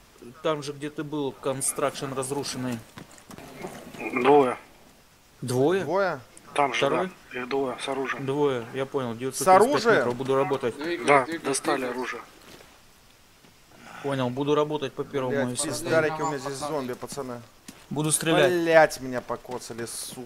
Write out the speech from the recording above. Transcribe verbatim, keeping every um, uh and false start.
Там же, где ты был, констракшн разрушенный. Двое. Двое? Двое? Там же, да. Их двое, с оружием. Двое, я понял. девятьсот тридцать пять метров, буду работать. Двигай, да, двигай, достали двигай. оружие. Понял, буду работать по первому. Блять, пиздарики, у меня здесь зомби, пацаны. Буду стрелять. Блять, меня покоцали, сука.